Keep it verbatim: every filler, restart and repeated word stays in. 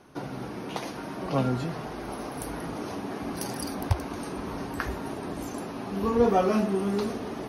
कौन है जी? बैलेंस